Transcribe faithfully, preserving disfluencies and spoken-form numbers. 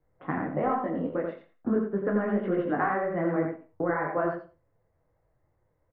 parents they also need, which was the similar situation that I was in, where where I was